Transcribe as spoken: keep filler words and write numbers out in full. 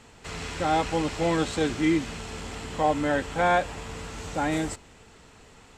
Guy up on the corner said he called Mary Pat. Diane